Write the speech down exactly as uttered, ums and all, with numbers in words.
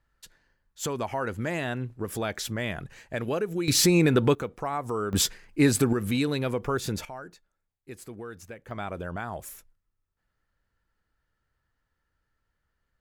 So the heart of man reflects man. And what have we seen in the book of Proverbs is the revealing of a person's heart? It's the words that come out of their mouth.